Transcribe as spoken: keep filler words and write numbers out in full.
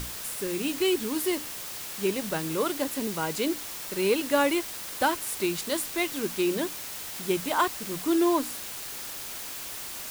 سٲری گٔیہِ روٗزتھ ییٚلہ بنگلور گژھن واجیٚنۍ ریل گاڑِ تتھ سٹیشنس پٮ۪ٹھ رُکییہِ نہٕ ییٚتہ اتھ رُکن اوس۔